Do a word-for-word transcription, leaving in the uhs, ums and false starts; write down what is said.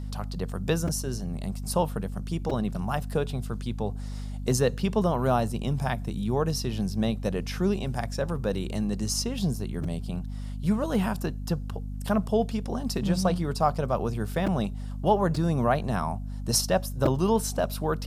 talk to different businesses and, and consult for different people and even life coaching for people, is that people don't realize the impact that your decisions make, that it truly impacts everybody, and the decisions that you're making, you really have to, to pull, kind of pull people into, just mm-hmm. like you were talking about with your family. What we're doing right now, the steps, the little steps we're